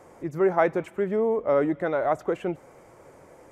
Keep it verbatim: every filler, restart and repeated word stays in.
It's very high touch preview. Uh, you can ask questions